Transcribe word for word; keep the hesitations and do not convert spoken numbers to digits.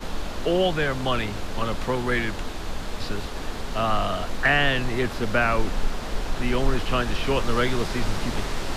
all their money on a prorated basis, uh, and it's about the owners trying to shorten the regular season, keep it